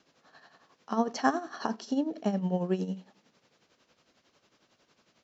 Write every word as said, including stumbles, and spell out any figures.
Altha Hakeem and Murry